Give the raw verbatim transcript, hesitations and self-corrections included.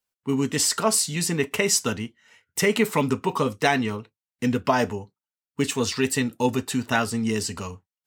we will discuss using a case study taken from the book of Daniel in the Bible, which was written over two thousand years ago.